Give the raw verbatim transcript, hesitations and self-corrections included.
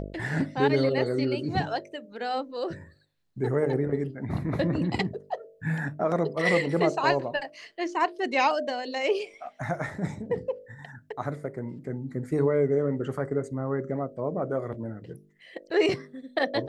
دي هعمل هواية لنفسي غريبة نجمة جدا. واكتب برافو. دي هواية غريبة جدا. أغرب أغرب من جمع مش الصوابع. عارفة مش عارفة دي عقدة ولا ايه. عارفة كان كان كان في هواية دايما بشوفها كده اسمها هواية جمع الطوابع، دي أغرب منها بجد.